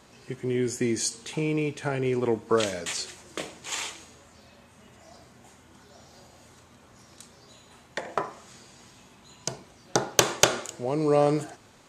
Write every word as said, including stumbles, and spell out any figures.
you can use these teeny tiny little brads. One run,